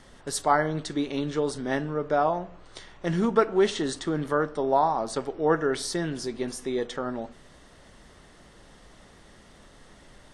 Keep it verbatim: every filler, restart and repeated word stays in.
Aspiring to be angels, men rebel. And who but wishes to invert the laws of order sins against the eternal?